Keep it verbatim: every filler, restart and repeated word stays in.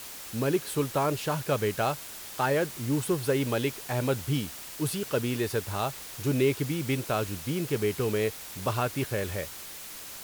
मलिक सुल्तान शाह का बेटा क़ायद यूसुफ़ज़ई मलिक अहमद भी उसी क़बीले से था जो नेकबी बिन ताजुद्दीन के बेटों में बहाती ख़ैल है।